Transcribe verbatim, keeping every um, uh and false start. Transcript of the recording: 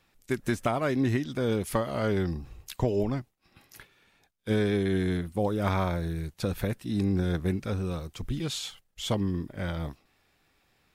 Det, det starter egentlig helt øh, før øh, corona, øh, hvor jeg har øh, taget fat i en øh, ven, der hedder Tobias, som er